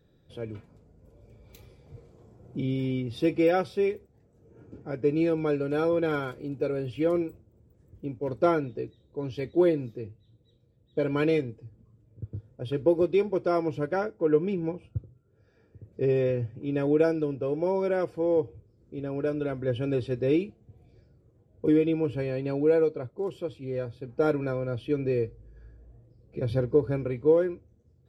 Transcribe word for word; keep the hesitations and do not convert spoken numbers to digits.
salud. Y sé que ACE ha tenido en Maldonado una intervención importante, consecuente, permanente. Hace poco tiempo estábamos acá con los mismos, eh, inaugurando un tomógrafo, inaugurando la ampliación del C T I. Hoy venimos a inaugurar otras cosas y a aceptar una donación de, que acercó Henry Cohen